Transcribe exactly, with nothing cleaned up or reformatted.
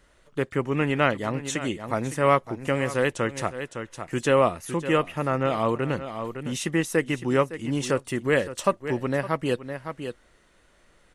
대표부는 이날 양측이 관세와 국경에서의 절차, 규제와 소기업 현안을 아우르는 이십일 세기 무역 이니셔티브의 첫 부분에 합의했다.